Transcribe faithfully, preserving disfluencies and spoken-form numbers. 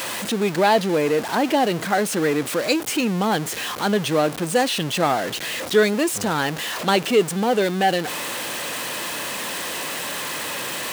After we graduated, I got incarcerated for eighteen months on a drug possession charge. During this time, my kid's mother met an